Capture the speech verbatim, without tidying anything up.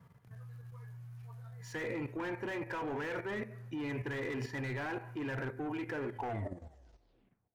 Se encuentra en Cabo Verde y entre el Senegal y la República del Congo.